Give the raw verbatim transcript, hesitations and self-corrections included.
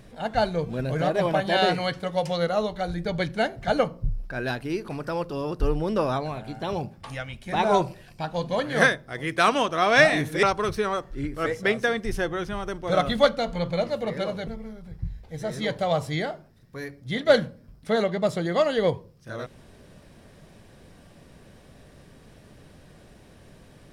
Ah, Carlos. Buenas Hoy tardes, nos acompaña buenas tardes. Nuestro coapoderado Carlitos Beltrán. Carlos. Carlos, aquí, ¿cómo estamos todos? Todo el mundo, vamos, aquí estamos. Y a mi izquierda, Paco, Paco Toño. Aquí estamos, otra vez. La próxima, veinte veintiséis, próxima temporada. Pero aquí falta, pero espérate, pero espérate, espérate, espérate. Esa silla está vacía. Pues, Gilbert, fue lo que pasó, ¿llegó o no llegó?